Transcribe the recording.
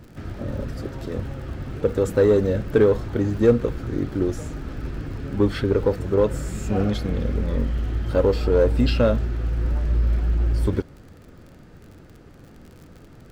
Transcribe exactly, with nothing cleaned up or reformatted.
Все-таки противостояние трех президентов и плюс бывших игроков Тедроц с нынешними, я думаю, хорошая афиша. Супер.